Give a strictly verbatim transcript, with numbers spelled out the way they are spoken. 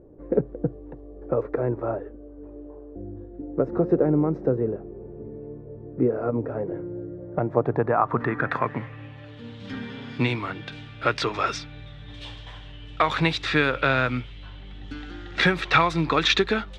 Auf keinen Fall. Was kostet eine Monsterseele? Wir haben keine, antwortete der Apotheker trocken. Niemand hat sowas. Auch nicht für, ähm, fünftausend Goldstücke?